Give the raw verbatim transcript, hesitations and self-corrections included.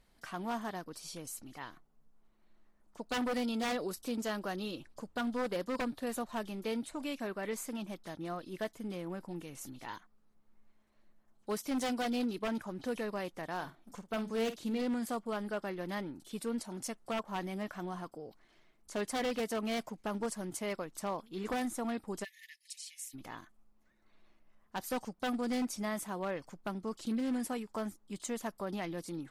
강화하라고 지시했습니다. 국방부는 이날 오스틴 장관이 국방부 내부 검토에서 확인된 초기 결과를 승인했다며 이 같은 내용을 공개했습니다. 오스틴 장관은 이번 검토 결과에 따라 국방부의 기밀문서 보안과 관련한 기존 정책과 관행을 강화하고 절차를 개정해 국방부 전체에 걸쳐 일관성을 보장하라고 지시했습니다. 앞서 국방부는 지난 사월 국방부 기밀문서 유출 사건이 알려진 이후